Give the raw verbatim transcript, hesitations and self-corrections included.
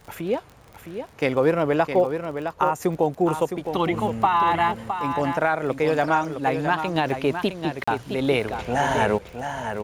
que el gobierno de Velasco, el gobierno de Velasco hace un concurso hace un pictórico concurso para, para encontrar lo que ellos llaman la imagen arquetípica del héroe. Claro, claro.